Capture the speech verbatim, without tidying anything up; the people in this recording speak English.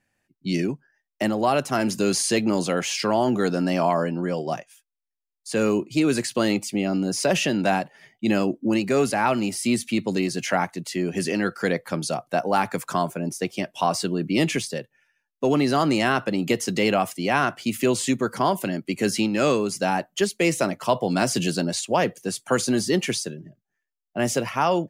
you. And a lot of times those signals are stronger than they are in real life. So he was explaining to me on this session that, you know, when he goes out and he sees people that he's attracted to, his inner critic comes up, that lack of confidence, they can't possibly be interested. But when he's on the app and he gets a date off the app, he feels super confident because he knows that just based on a couple messages and a swipe, this person is interested in him. And I said, how